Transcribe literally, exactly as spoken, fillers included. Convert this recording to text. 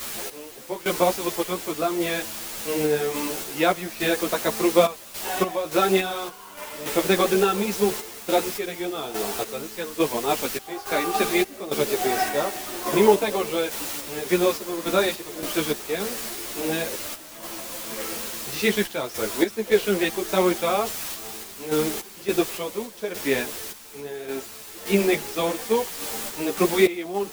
Pogrzeb Basów od początku dla mnie jawił się jako taka próba wprowadzania pewnego dynamizmu w tradycję regionalną. Ta tradycja ludowa, nasza, cieszyńska i myślę, że nie tylko nasza cieszyńska, mimo tego, że wielu osobom wydaje się pewnym przeżytkiem, w dzisiejszych czasach, w dwudziestym pierwszym wieku cały czas idzie do przodu, czerpie z innych wzorców, próbuje je łączyć